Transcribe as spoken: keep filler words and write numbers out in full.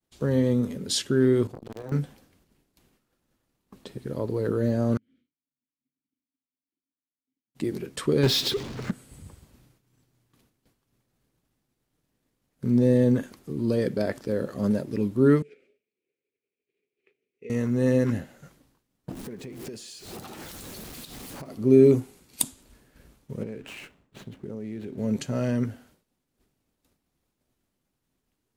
spring and the screw, hold it in, take it all the way around, give it a twist, and then lay it back there on that little groove. And then I'm going to take this hot glue, which, since we only use it one time,